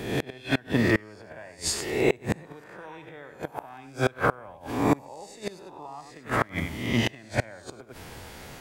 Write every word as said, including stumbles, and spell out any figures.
conditioner can do is beg. With curly hair, it defines the curl. We've also used the glossing cream in Kim's hair. So the